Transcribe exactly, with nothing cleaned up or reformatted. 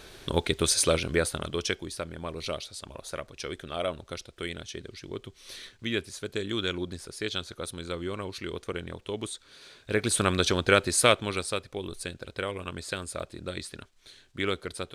No, ok, to se slažem, ja sam na dočeku i sad mi je malo žao što sam malo srapao čovjeku, naravno, kao što to inače ide u životu. Vidjeti sve te ljude, ludnica, sjećam se kad smo iz aviona ušli u otvoreni autobus, rekli su nam da ćemo trebati sat, možda sat i pol do centra, trebalo nam je sedam sati, da, istina. Bilo je krcato.